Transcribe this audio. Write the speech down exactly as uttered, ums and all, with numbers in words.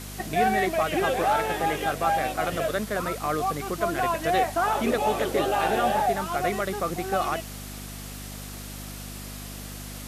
நீர்நிலை பாதுகாப்பு அறக்கட்டளை சார்பாக கடந்த புதன்கிழமை ஆலோசனை கூட்டம் நடைபெற்றது. இந்த கூட்டத்தில் அதிராம்பட்டினம் கடைமடை பகுதிக்கு